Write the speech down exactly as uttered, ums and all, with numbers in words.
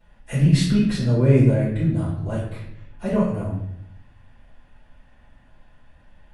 And he speaks in a way that I do not like. I don't know.